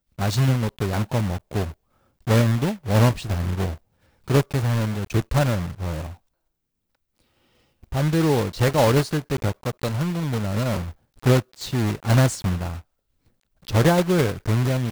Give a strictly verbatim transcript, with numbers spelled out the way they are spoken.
맛있는 것도 양껏 먹고 여행도 원 없이 다니고 그렇게 사는 게 좋다는 거예요. 반대로 제가 어렸을 때 겪었던 한국 문화는 그렇지 않았습니다. 절약을 굉장히